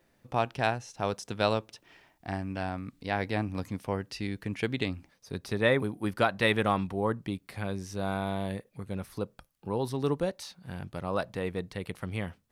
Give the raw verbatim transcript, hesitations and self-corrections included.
podcast, how it's developed. And um, yeah, again, looking forward to contributing. So today we, we've got David on board because uh, we're going to flip roles a little bit, uh, but I'll let David take it from here.